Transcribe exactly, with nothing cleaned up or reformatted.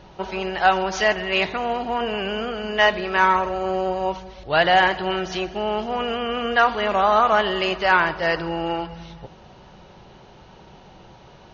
أو سرحوهن بمعروف ولا تمسكوهن ضرارا لتعتدوا